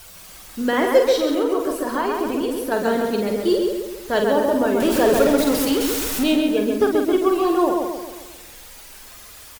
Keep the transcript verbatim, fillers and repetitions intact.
Magic షోలో ఒక సహాయకుడిని సగానికి నరికి తర్వాత మళ్ళీ కలపడం చూసి నేను ఎంత బెదిరిపోయానో.